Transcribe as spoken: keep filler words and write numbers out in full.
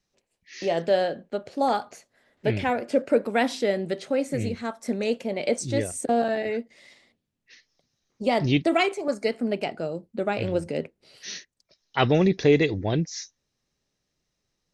yeah, the the plot, the mm. character progression, the choices mm. you have to make in it. It's just yeah. so yeah, you... the writing was good from the get-go. The writing mm. was good. I've only played it once.